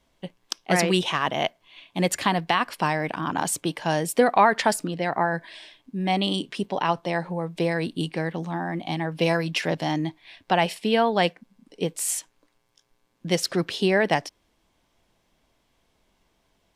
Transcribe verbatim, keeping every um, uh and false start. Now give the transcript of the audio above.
as right. we had it. And it's kind of backfired on us because there are, trust me, there are many people out there who are very eager to learn and are very driven. But I feel like it's this group here that's